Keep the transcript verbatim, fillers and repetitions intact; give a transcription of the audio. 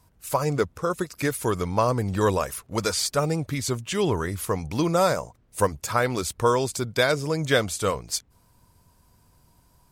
Find the perfect gift for the mom in your life with a stunning piece of jewelry from Blue Nile. From timeless pearls to dazzling gemstones,